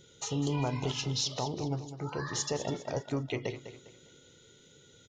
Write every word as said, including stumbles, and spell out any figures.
Sending vibration strong enough to register an acute detect.